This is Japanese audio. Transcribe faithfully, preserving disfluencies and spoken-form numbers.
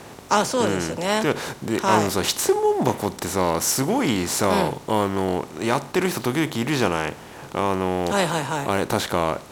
あ、そうですね、うん、で、で、はい、あのさ質問箱ってさすごいさ、うん、あのやってる人時々いるじゃない。あの、はいはいはい、あれ確か